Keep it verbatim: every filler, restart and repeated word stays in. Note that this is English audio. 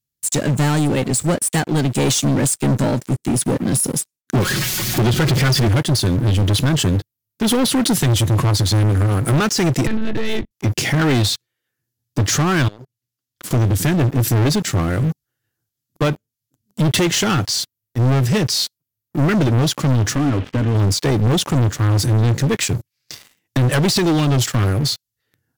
to evaluate is what's that litigation risk involved with these witnesses. Look, with respect to Cassidy Hutchinson, as you just mentioned, there's all sorts of things you can cross-examine her on. I'm not saying at the end of the day it carries the trial for the defendant if there is a trial, but you take shots and you have hits. Remember that most criminal trials, federal and state, most criminal trials end in conviction. And every single one of those trials,